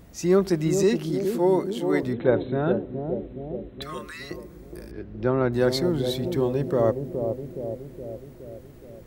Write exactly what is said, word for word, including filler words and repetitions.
Si on te disait qu'il faut jouer du clavecin, tourner dans la direction où je suis tourné par